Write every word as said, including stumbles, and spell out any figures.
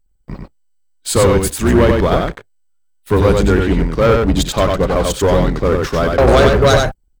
So it's three white black. For Legendary Human Cleric, we just talked about how strong the Cleric tribe is. Oh, white black.